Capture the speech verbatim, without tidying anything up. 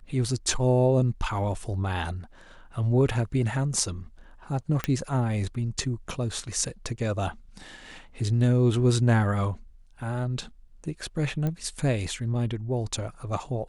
He was a tall and powerful man, and would have been handsome had not his eyes been too closely set together. His nose was narrow, and the expression of his face reminded Walter of a hawk